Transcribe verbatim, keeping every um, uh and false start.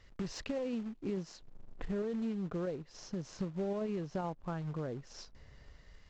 Biscay is Pyrenean grace, as Savoy is Alpine grace.